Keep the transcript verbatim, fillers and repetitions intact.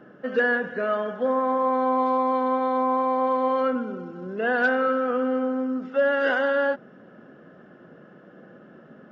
وجدك ضالا